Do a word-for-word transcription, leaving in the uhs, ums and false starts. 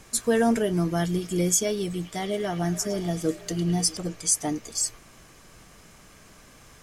Sus objetivos fueron renovar la Iglesia y evitar el avance de las doctrinas protestantes.